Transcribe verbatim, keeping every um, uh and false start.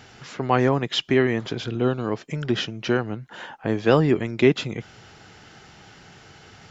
From my own experience as a learner of English and German, I value engaging